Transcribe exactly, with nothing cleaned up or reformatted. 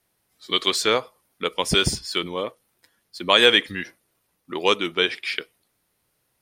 Son autre sœur, la princesse Seonhwa, se maria avec Mu, le roi de Baekje.